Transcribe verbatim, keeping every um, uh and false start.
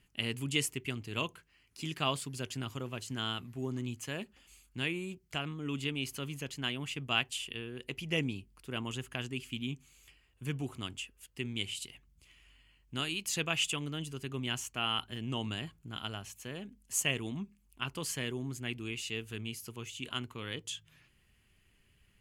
dwudziesty piąty rok, kilka osób zaczyna chorować na błonnicę, no i tam ludzie miejscowi zaczynają się bać epidemii, która może w każdej chwili wybuchnąć w tym mieście. No i trzeba ściągnąć do tego miasta Nome na Alasce serum, a to serum znajduje się w miejscowości Anchorage.